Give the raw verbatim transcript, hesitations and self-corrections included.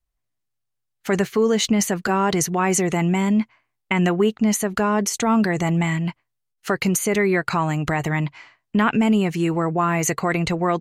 For the foolishness of God is wiser than men, and the weakness of God stronger than men. For consider your calling, brethren. Not many of you were wise according to worldly